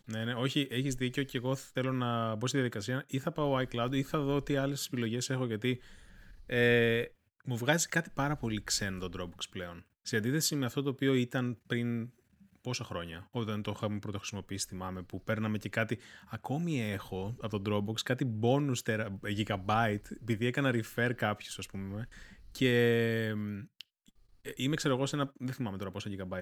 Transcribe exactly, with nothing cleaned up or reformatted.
Ναι, ναι, όχι, έχεις δίκιο και εγώ θέλω να μπω στη διαδικασία. Ή θα πάω iCloud ή θα δω τι άλλες επιλογές έχω, γιατί ε, μου βγάζει κάτι πάρα πολύ ξένο το Dropbox πλέον. Σε αντίθεση με αυτό το οποίο ήταν πριν πόσα χρόνια, όταν το είχαμε πρώτο χρησιμοποιήσει, θυμάμαι, που παίρναμε και κάτι, ακόμη έχω από το Dropbox κάτι bonus gigabyte, επειδή έκανα refer κάποιους, ας πούμε, και είμαι, ξέρω εγώ, σε ένα, δεν θυμάμαι τώρα πόσα gigabyte